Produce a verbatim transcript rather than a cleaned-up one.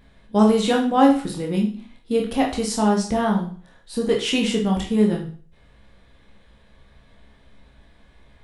While his young wife was living, he had kept his sighs down, so that she should not hear them.